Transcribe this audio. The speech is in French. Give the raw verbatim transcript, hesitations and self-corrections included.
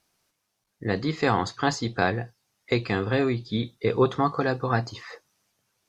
La différence principale est qu'un vrai wiki est hautement collaboratif.